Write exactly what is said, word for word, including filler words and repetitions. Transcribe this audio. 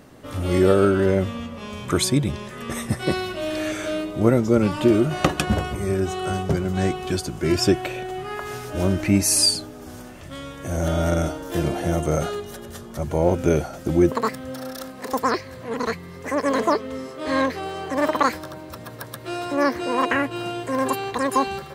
We are uh, proceeding. What I'm going to do is I'm going to make just a basic one piece. Uh, it'll have a, a ball the, the width.